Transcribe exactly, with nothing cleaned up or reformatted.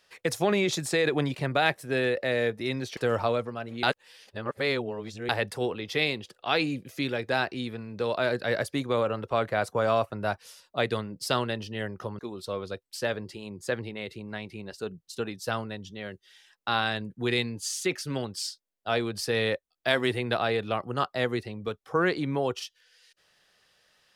It's funny you should say that when you came back to the uh, the industry there, however many years, I had totally changed. I feel like that, even though I, I, I speak about it on the podcast quite often, that I done sound engineering coming to school. So I was like seventeen, eighteen, nineteen. I stud, studied sound engineering. And within six months, I would say everything that I had learned, well, not everything, but pretty much